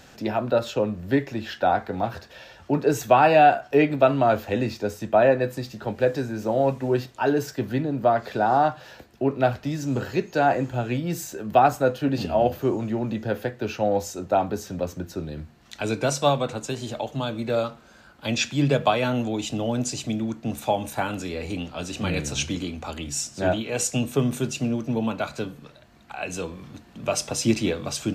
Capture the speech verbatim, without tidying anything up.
Die haben das schon wirklich stark gemacht. Und es war ja irgendwann mal fällig, dass die Bayern jetzt nicht die komplette Saison durch alles gewinnen, war klar. Und nach diesem Ritt da in Paris war es natürlich mhm. auch für Union die perfekte Chance, da ein bisschen was mitzunehmen. Also das war aber tatsächlich auch mal wieder ein Spiel der Bayern, wo ich neunzig Minuten vorm Fernseher hing. Also ich meine jetzt das Spiel gegen Paris. So ja. Die ersten fünfundvierzig Minuten, wo man dachte, also was passiert hier? Was für